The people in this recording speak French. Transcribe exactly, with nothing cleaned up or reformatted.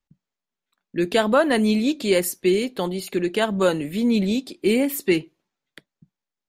Le carbone anilique est sp tandis que le carbone vinylique est sp.